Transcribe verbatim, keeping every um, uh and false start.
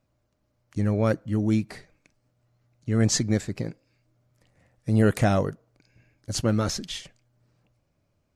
you know what? You're weak. You're insignificant. And you're a coward. That's my message.